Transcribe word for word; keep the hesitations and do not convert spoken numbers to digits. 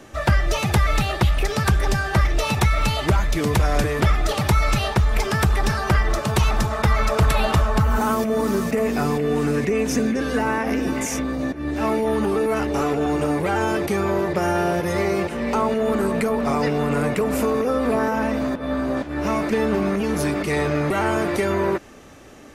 Rock your body. I wanna dance, I wanna dance in the lights. I wanna rock, I wanna rock your body. I wanna go, I wanna go for a ride. Hop in the music and rock your